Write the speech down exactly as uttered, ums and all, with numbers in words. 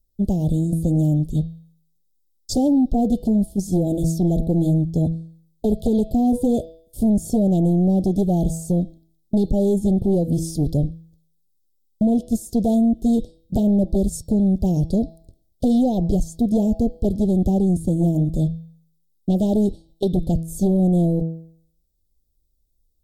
Vari insegnanti. C'è un po' di confusione sull'argomento perché le cose funzionano in modo diverso nei paesi in cui ho vissuto. Molti studenti danno per scontato che io abbia studiato per diventare insegnante, magari educazione o